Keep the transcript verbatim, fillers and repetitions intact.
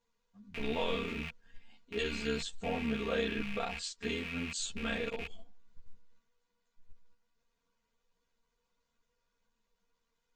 below is as formulated by Stephen Smale.